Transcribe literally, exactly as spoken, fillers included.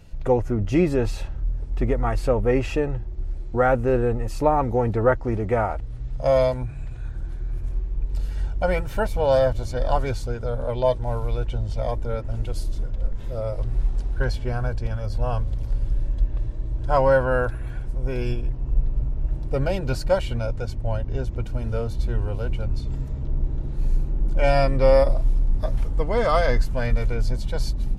go through Jesus to get my salvation rather than Islam going directly to God? Um, I mean, first of all, I have to say, obviously, there are a lot more religions out there than just uh, Christianity and Islam. However, the the main discussion at this point is between those two religions. And uh, the way I explain it is it's just